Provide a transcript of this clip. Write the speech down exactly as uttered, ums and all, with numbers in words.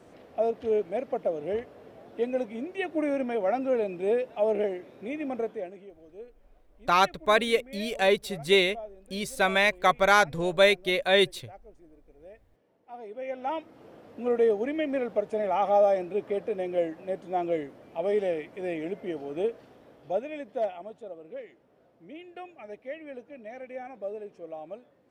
அதற்கு மேற்பட்டவர்கள் எங்களுக்கு இந்திய குடியுரிமை வழங்குங்கள் என்று அவர்கள் நீதிமன்றத்தை अणुगिய போது तात्पर्य ई अछि जे ई समय कपड़ा धोबय के अछि। ஆக இவையெல்லாம் உங்களுடைய உரிமை மீறல் பிரச்சனைகள் ஆகாதா என்று கேட்டு நீங்கள் நேற்று நாங்கள் அவையிலே இதை எழுப்பிய போது பதிலளித்த அமைச்சர் அவர்கள் மீண்டும் அந்த கேள்விகளுக்கு நேரடியான பதிலை சொல்லாமல்